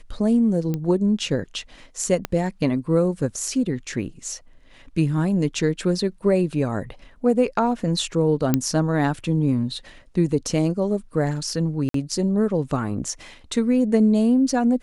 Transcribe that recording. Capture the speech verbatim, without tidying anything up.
plain little wooden church set back in a grove of cedar trees. Behind the church was a graveyard, where they often strolled on summer afternoons through the tangle of grass and weeds and myrtle vines to read the names on the